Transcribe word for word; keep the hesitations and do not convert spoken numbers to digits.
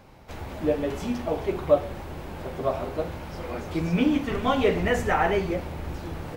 لما تزيد او تكبر خدت بقى حضرتك كميه الميه اللي نازله عليا